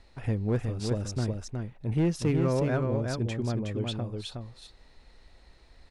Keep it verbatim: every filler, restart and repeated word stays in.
him with him us with last, us night, last night, and he is to go at once into my mother's house. house.